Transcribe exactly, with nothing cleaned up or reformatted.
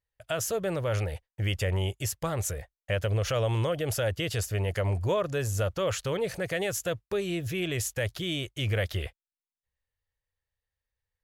Особенно важны, ведь они испанцы. Это внушало многим соотечественникам гордость за то, что у них наконец-то появились такие игроки.